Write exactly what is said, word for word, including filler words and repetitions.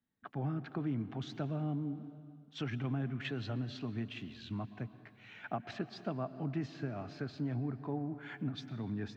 K pohádkovým postavám, což do mé duše zaneslo větší zmatek, a představa Odysea se Sněhurkou na Staroměstském